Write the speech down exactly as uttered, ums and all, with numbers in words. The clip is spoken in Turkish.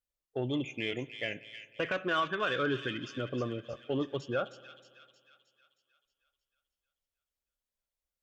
olduğunu düşünüyorum. Yani tek atmayan A W P var ya, öyle söyleyeyim, ismini hatırlamıyorsam. Onu, o silah.